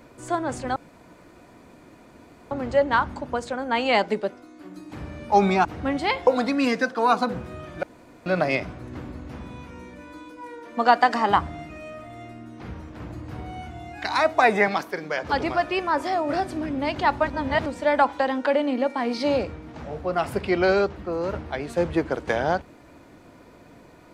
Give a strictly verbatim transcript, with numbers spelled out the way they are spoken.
सण असणं म्हणजे नाक खूप असणं नाहीये अधिपत. ओ मी म्हणजे ओ म्हणजे मी ह्याच्यात कवा असं नाहीये. मग आता घाला. काय पाहिजे मास्तरीन बाई? अधिपती माझं एवढंच म्हणणं आहे की आपण त्यांना दुसऱ्या डॉक्टरांकडे नेलं पाहिजे. पण असं केलं तर आई साहेब जे करतात